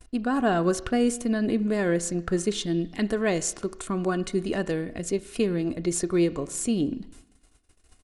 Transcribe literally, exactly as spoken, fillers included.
Ibarra was placed in an embarrassing position, and the rest looked from one to the other as if fearing a disagreeable scene.